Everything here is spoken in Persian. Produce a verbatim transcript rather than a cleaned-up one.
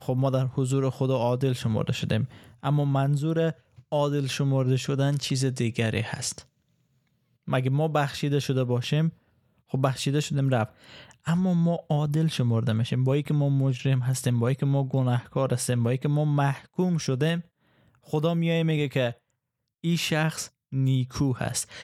خب ما در حضور خدا عادل شمرده شدیم، اما منظور عادل شمرده شدن چیز دیگری هست. مگه ما بخشیده شده باشیم؟ خب بخشیده شدیم رفت، اما ما عادل شمرده میشیم. با اینکه ما مجرم هستیم، با اینکه ما گناهکار هستیم، با اینکه ما محکوم شدیم، خدا میاد میگه که این شخص نیکو هست.